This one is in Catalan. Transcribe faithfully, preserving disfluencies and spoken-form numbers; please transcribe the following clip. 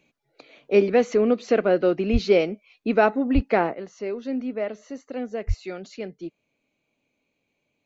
Ell va ser un observador diligent i va publicar els seus en diverses transaccions científiques.